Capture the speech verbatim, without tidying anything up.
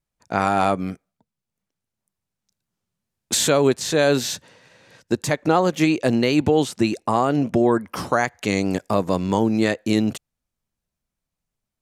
Um, so it says the technology enables the onboard cracking of ammonia into